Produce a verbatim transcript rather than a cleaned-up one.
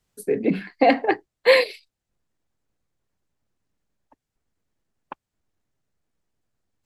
Dediğim.